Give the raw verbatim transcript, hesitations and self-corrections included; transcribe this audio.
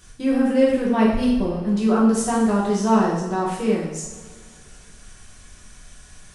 You have lived with my people, and you understand our desires and our fears.